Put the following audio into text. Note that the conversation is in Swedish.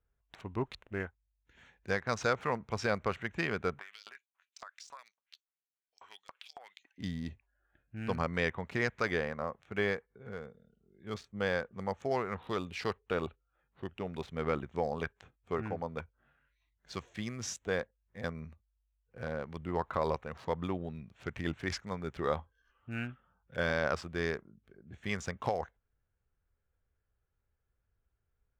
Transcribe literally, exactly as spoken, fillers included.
få bukt med. Det jag kan säga från patientperspektivet är att det är väldigt tacksamt att hugga tag i mm. de här mer konkreta grejerna. För det eh, just med när man får en sköldkörtelsjukdom då som är väldigt vanligt förekommande mm. så finns det en eh, vad du har kallat en schablon för tillfrisknande tror jag. Mm. Eh, alltså det, det finns en karta